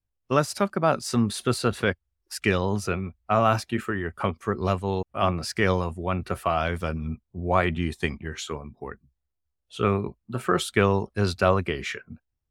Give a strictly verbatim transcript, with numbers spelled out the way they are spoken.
Let's talk about some specific skills, and I'll ask you for your comfort level on the scale of one to five, and why do you think you're so important? So the first skill is delegation.